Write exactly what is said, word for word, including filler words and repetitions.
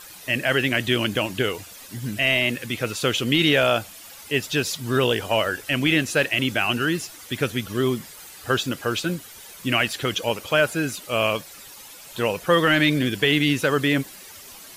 in everything I do and don't do. Mm-hmm. And because of social media, it's just really hard. And we didn't set any boundaries because we grew person to person. You know, I used to coach all the classes, uh, did all the programming, knew the babies that were being